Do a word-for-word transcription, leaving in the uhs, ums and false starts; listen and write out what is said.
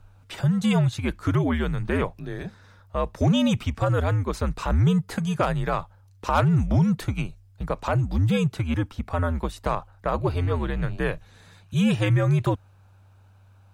편지 형식의 글을 올렸는데요. 네. 어, 본인이 비판을 한 것은 반민특위가 아니라 반문특위, 그러니까 반문재인 특위를 비판한 것이다라고 해명을 했는데 이 해명이 더